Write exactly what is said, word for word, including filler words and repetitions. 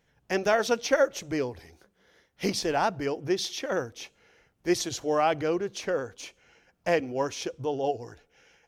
and there's a church building. He said, I built this church. This is where I go to church and worship the Lord.